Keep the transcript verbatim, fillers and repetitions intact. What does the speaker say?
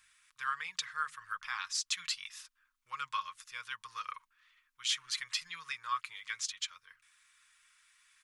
There remained to her from her past two teeth, one above, the other below, which she was continually knocking against each other.